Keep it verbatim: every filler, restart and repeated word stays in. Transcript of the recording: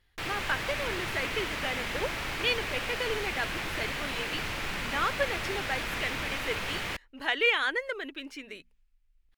మా పక్కన ఉన్న సైకిల్ దుకాణంలో నేను పెట్టగలిగిన డబ్బుకు సరిపోయేవి, నాకు నచ్చిన బైక్స్ కనపడేసరికి భలే ఆనందమనిపించింది.